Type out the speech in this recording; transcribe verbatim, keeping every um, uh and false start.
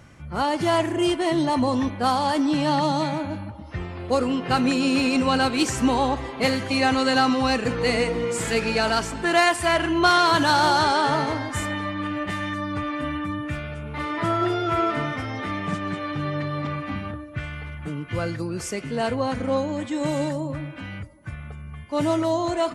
Allá arriba en la montaña, por un camino al abismo, el tirano de la muerte seguía a las tres hermanas. Junto al dulce claro arroyo, con olor a